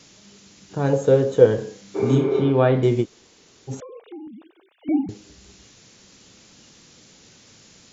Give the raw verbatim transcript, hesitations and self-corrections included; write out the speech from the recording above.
Tan Ser Cher, Lim Chee Wai David